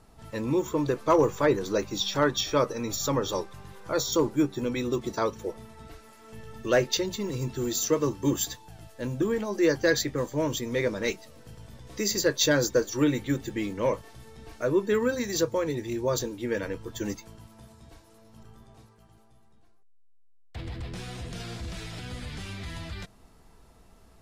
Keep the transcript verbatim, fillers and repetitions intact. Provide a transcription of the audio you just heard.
and move from the power fighters like his charge shot and his somersault are so good to be looked out for. Like changing into his treble boost and doing all the attacks he performs in Mega Man eight. This is a chance that's really good to be ignored. I would be really disappointed if he wasn't given an opportunity.